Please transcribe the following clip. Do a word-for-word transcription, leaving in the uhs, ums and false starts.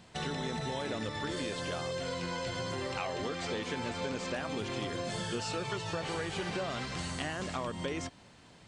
we employed on the previous job. Our workstation has been established here, the surface preparation done, and our base